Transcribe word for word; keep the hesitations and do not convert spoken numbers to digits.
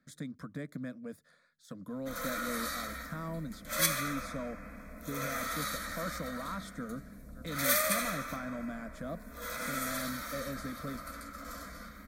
interesting predicament with some girls that were out of town and some injuries, so they had just a partial roster in their semifinal matchup, and as they played